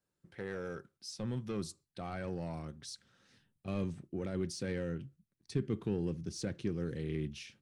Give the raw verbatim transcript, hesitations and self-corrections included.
compare some of those dialogues of what I would say are typical of the secular age